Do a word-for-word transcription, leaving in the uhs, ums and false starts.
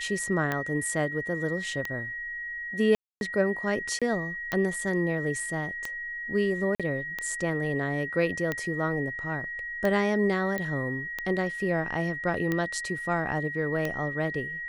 she smiled and said with a little shiver. The air has grown quite chill, and the sun nearly set. We loitered, Stanley and I, a great deal too long in the park, but I am now at home, and I fear I have brought you much too far out of your way already.